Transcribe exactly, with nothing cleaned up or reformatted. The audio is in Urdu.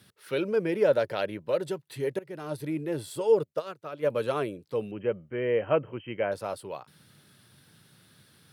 فلم میں میری اداکاری پر جب تھیٹر کے ناظرین نے زور دار تالیاں بجائیں تو مجھے بے حد خوشی کا احساس ہوا۔